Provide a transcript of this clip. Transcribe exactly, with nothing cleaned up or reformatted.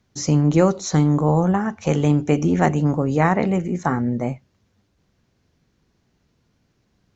singhiozzo in gola che le impediva di ingoiare le vivande.